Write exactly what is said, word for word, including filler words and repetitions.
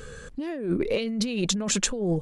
No, indeed, not at all.